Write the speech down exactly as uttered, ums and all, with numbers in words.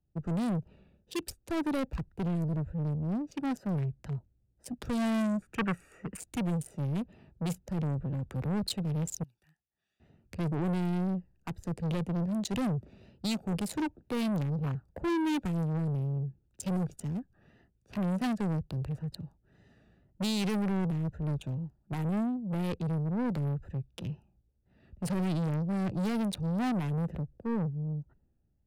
이분은 힙스터들의 밥들이온으로 불리는 싱어송라이터 스프링 스티브스, 스티븐스의 미스터리 오브 러브로 출발했습니다. 그리고 오늘 앞서 들려드린 한 줄은 이 곡이 수록된 영화 콜미 바이 유어는 제목이자 참 인상적이었던 대사죠. 네 이름으로 날 불러줘. 나는 내 이름으로 널 부를게. 저는 이 영화 이야기는 정말 많이 들었고 뭐